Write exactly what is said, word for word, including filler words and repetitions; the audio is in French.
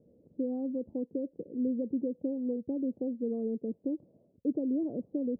C A, votre enquête, les applications n'ont pas de sens de l'orientation, est à lire sur le